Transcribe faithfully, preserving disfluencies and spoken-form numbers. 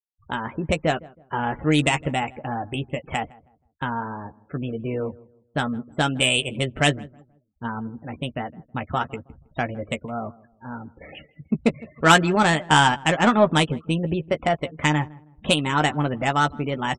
Uh, he picked up uh, three back-to-back uh, B-Fit tests uh, for me to do some someday in his presence. Um, and I think that my clock is starting to tick low. Um, Ron, do you want to, uh, I, I don't know if Mike has seen the B-Fit test. It kind of came out at one of the DevOps we did last